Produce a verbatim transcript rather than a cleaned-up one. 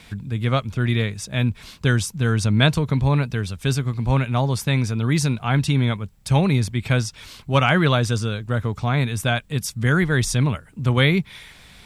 They give up in thirty days. And there's there's a mental component, there's a physical component, and all those things. And the reason I'm teaming up with Tony is because what I realized as a Greco client is that it's very, very similar. The way